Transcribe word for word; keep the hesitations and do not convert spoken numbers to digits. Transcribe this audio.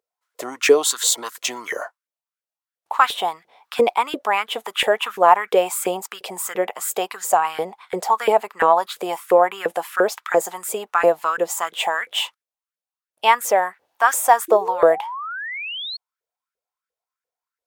through Joseph Smith, Junior Question: Can any branch of the Church of Latter-day Saints be considered a stake of Zion until they have acknowledged the authority of the First Presidency by a vote of said church? Answer: Thus says the Lord.